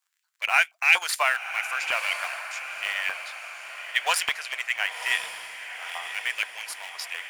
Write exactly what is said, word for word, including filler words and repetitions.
But I I was fired from my first job out of college, and it wasn't because of anything I did. Uh, I made like one small mistake,